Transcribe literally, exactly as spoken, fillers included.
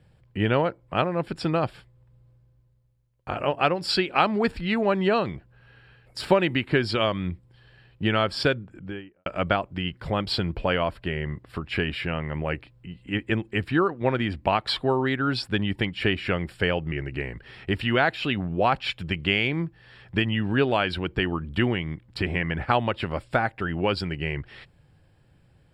You know what? I don't know if it's enough. I don't I don't see – I'm with you on Young. It's funny because, um, you know, I've said the about the Clemson playoff game for Chase Young. I'm like, if you're one of these box score readers, then you think Chase Young failed me in the game. If you actually watched the game, then you realize what they were doing to him and how much of a factor he was in the game.